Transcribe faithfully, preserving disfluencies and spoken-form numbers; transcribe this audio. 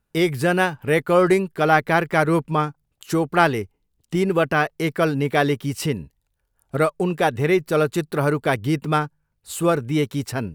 एकजना रेकर्डिङ कलाकारका रूपमा, चोपडाले तिनवटा एकल निकालेकी छिन् र उनका धेरै चलचित्रहरूका गीतमा स्वर दिएकी छन्।